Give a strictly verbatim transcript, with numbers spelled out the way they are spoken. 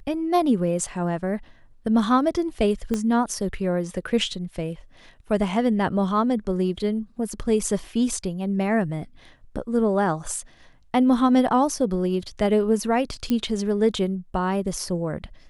In many ways, however, the Mohammedan faith was not so pure as the Christian faith, for the heaven that Muhammad believed in was a place of feasting and merriment, but little else, and Muhammad also believed that it was right to teach his religion by the sword.